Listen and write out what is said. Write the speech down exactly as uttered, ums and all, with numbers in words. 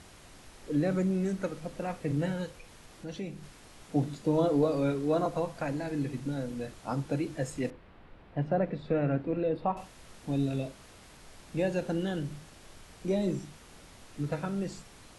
اللعبة دي ان انت بتحط لعب في دماغك، ماشي، وبت- و... و... وانا اتوقع اللعب اللي في دماغك ده عن طريق اسئلة. هسألك السؤال هتقول لي صح ولا لا. جاهز يا فنان؟ جاهز؟ متحمس؟